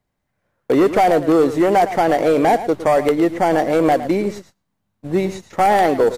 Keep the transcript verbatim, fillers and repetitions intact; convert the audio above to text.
What you're trying to do is you're not trying to aim at the target, you're trying to aim at these, these triangles